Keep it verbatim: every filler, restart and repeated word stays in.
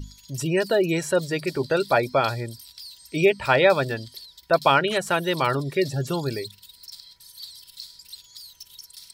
जीअं त इहे सभु जेके टुटल पाइप आहिनि, इहे ठाहिया वञनि त पाणी असांजे माण्हुनि खे झझो मिले।